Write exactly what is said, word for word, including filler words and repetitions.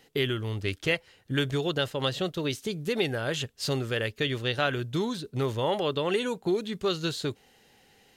Et le long des quais, le bureau d'information touristique déménage. Son nouvel accueil ouvrira le douze novembre dans les locaux du poste de secours.